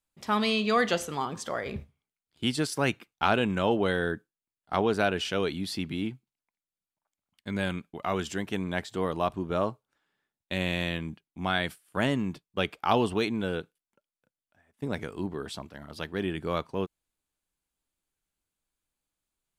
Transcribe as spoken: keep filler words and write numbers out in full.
Tell me your Justin Long story. He just like out of nowhere, I was at a show at U C B, and then I was drinking next door at La Poubelle, and my friend, like I was waiting to, I think like an Uber or something. I was like ready to go out close.